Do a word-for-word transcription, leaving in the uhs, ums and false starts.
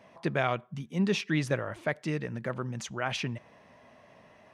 about the industries that are affected and the government's rationale